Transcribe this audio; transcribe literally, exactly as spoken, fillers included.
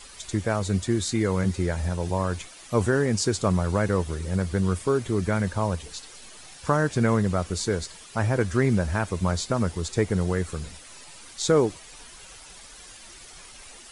two thousand two C O N T. I have a large, ovarian cyst on my right ovary and have been referred to a gynecologist. Prior to knowing about the cyst, I had a dream that half of my stomach was taken away from me. So,